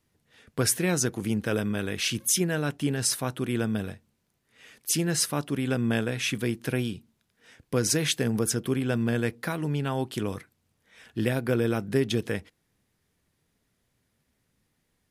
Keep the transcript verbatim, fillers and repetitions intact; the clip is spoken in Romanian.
Păstrează cuvintele mele și ține la tine sfaturile mele. Ține sfaturile mele și vei trăi. Păzește învățăturile mele ca lumina ochilor. Leagă-le la degete